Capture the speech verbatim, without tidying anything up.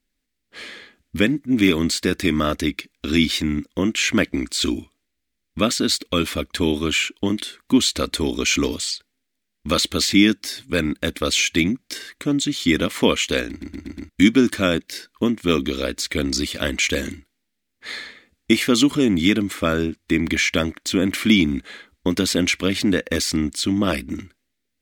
Wenden wir uns der Thematik Riechen und Schmecken zu. Was ist olfaktorisch und gustatorisch los? Was passiert, wenn etwas stinkt, kann sich jeder vorstellen. Übelkeit und Würgereiz können sich einstellen. Ich versuche in jedem Fall, dem Gestank zu entfliehen und das entsprechende Essen zu meiden.